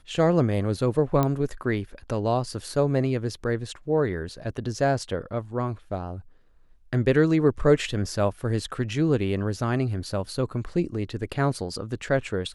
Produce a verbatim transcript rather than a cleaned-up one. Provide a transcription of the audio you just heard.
Charlemagne was overwhelmed with grief at the loss of so many of his bravest warriors at the disaster of Roncesvalles, and bitterly reproached himself for his credulity in resigning himself so completely to the counsels of the treacherous